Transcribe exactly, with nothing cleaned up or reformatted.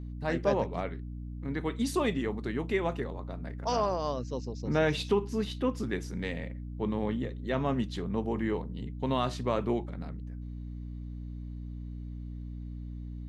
タイパワーはある。で、これ急いで読むと余計わけが分かんないから。ああ、そうそうそうそう。だから一つ一つですね、このや山道を登るように、この足場はどうかなみたいな。